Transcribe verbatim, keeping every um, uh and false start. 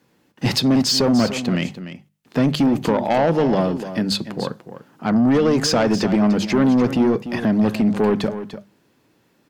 It's meant so much to me. Thank you for all the love and support. I'm really excited to be on this journey with you, and I'm looking forward to